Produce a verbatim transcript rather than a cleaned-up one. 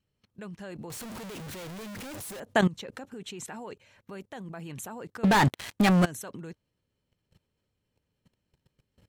Đồng thời bổ sung quy định về liên kết giữa tầng trợ cấp hưu trí xã hội với tầng bảo hiểm xã hội cơ bản nhằm mở rộng đối